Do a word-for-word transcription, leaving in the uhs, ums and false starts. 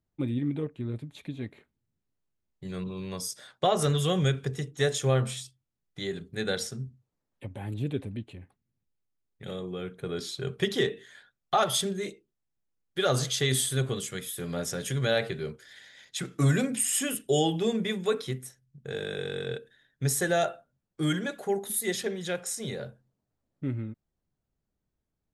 yirmi dört yıl yatıp çıkacak. İnanılmaz. Bazen o zaman müebbete ihtiyaç varmış diyelim. Ne dersin? Ya bence de tabii ki. Ya Allah arkadaş ya. Peki abi şimdi birazcık şey üstüne konuşmak istiyorum ben sana. Çünkü merak ediyorum. Şimdi ölümsüz olduğun bir vakit e, mesela ölme korkusu yaşamayacaksın ya. Hı hı.